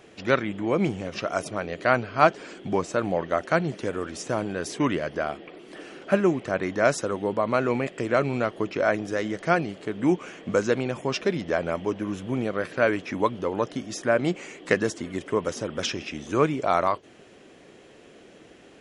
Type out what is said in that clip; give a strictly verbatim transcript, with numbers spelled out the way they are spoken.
گەڕی دووەمی هێرشە ئاسمانیەکان هات بۆ سەر مۆرگاکانی تێرۆریستان لە سووریادا. هەر لە وتارەیدا سەرۆک ئۆباما لۆمەی قەیران و ناکۆچی ئاینزاییەکانی کرد و بە زەمینە خۆشکەری دانا بۆ دروستبوونی ڕێکخراوێکی وەک دەوڵەتی ئیسلامی کە دەستی گرتووە بەسەر بەشێکی زۆری عێراق